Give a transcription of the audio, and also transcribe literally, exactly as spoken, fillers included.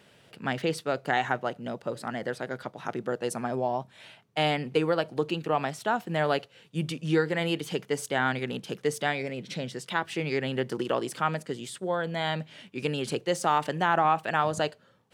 My Facebook, I have like no posts on it. There's like a couple happy birthdays on my wall. And they were like looking through all my stuff and they're like, you do, you're going to need to take this down. You're going to need to take this down. You're going to need to change this caption. You're going to need to delete all these comments because you swore in them. You're going to need to take this off and that off. And I was like,